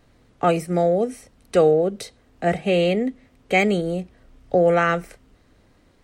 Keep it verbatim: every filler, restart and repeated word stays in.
Oedd modd dod yr hen geni olaf.